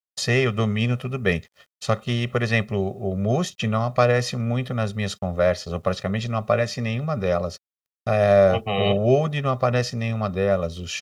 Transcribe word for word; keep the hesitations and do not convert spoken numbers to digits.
sei, eu domino, tudo bem. Só que, por exemplo, o Must não aparece muito nas minhas conversas, ou praticamente não aparece em nenhuma delas. É, o Uhum. Wold não aparece em nenhuma delas, o